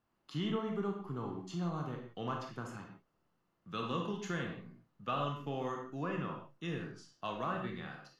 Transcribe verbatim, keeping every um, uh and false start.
黄色いブロックの内側でお待ちください。The local train bound for Ueno is arriving at